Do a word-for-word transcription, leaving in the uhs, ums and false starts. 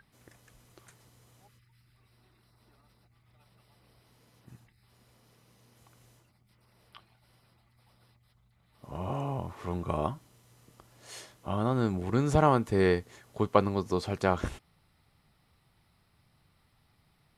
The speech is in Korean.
아, 그런가? 아, 나는 모르는 사람한테 고백받는 것도 살짝